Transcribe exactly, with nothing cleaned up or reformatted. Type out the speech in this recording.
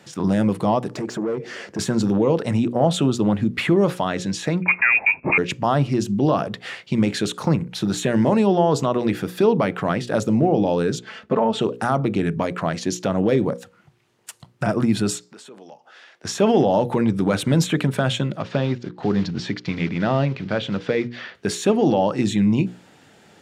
It's the Lamb of God that takes away the sins of the world, and he also is the one who purifies and sanctifies the church. By his blood, he makes us clean. So the ceremonial law is not only fulfilled by Christ, as the moral law is, but also abrogated by Christ. It's done away with. That leaves us the civil law. The civil law, according to the Westminster Confession of Faith, according to the sixteen eighty-nine Confession of Faith, the civil law is unique